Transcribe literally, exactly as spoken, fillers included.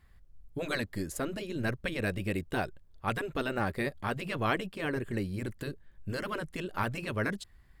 உங்களுக்கு சந்தையில் நற்பெயர் அதிகரித்தால், அதன் பலனாக அதிக வாடிக்கையாளர்களை ஈர்த்து நிறுவனத்தில் அதிக வளர்ச்சி